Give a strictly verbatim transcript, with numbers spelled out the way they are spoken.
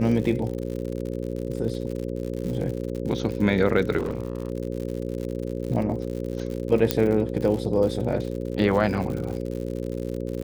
no es mi tipo. Entonces, no sé. Vos sos medio retro igual. No, no. Por eso es que te gusta todo eso, ¿sabes? Y bueno, boludo.